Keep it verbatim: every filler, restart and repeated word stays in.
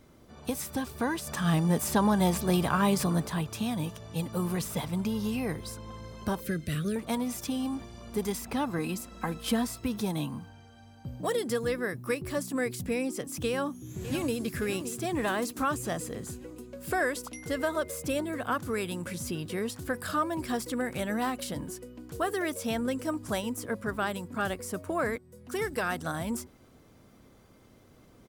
It's the first time that someone has laid eyes on the Titanic in over seventy years. But for Ballard and his team, the discoveries are just beginning. Want to deliver a great customer experience at scale? You need to create standardized processes. First, develop standard operating procedures for common customer interactions. Whether it's handling complaints or providing product support, clear guidelines